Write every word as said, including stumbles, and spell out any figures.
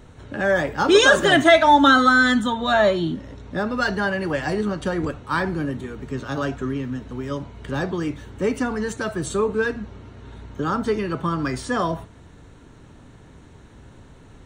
All right. I'm he is going to take all my lines away. I'm about done anyway. I just want to tell you what I'm going to do because I like to reinvent the wheel. Because I believe they tell me this stuff is so good that I'm taking it upon myself